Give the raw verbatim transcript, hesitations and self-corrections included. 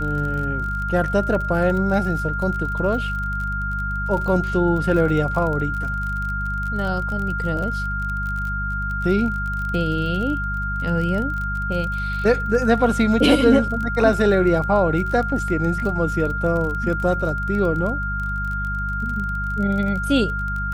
Eh, quedarte atrapada en un ascensor con tu crush o con tu celebridad favorita. No, con mi crush. ¿Sí? Sí, obvio. Eh. De, de, de por sí muchas veces pasa que la celebridad favorita pues tienes como cierto, cierto atractivo, ¿no? Mm, sí,